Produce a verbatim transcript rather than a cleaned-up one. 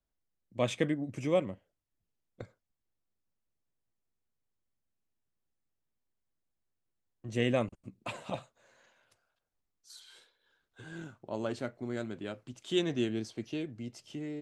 Başka bir ipucu var mı? Ceylan. Vallahi hiç aklıma gelmedi ya. Bitkiye ne diyebiliriz peki? Bitki.